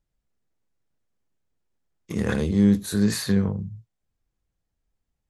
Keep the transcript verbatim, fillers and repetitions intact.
いや、憂鬱ですよ。